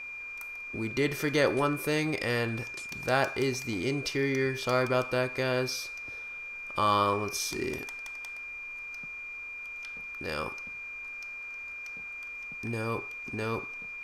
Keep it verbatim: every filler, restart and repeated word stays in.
we did forget one thing, and that is the interior. Sorry about that, guys. Uh, let's see. No. No, no.